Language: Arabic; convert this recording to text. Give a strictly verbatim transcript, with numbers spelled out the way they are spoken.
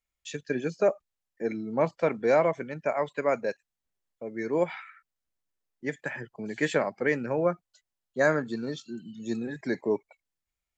شيفت ريجستا، الماستر بيعرف ان انت عاوز تبعت داتا، فبيروح يفتح الكوميونيكيشن عن طريق ان هو يعمل جنريت للكلوك.